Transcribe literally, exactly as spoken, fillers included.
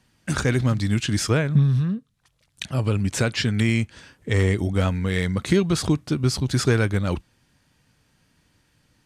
חלק מהמדיניות של ישראל, אבל מצד שני, הוא גם מכיר בזכות, בזכות ישראל להגנה.